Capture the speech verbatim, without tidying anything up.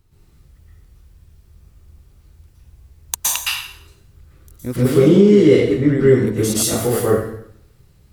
Mfonyin yi yɛ Bibirem Abusua foforɔ.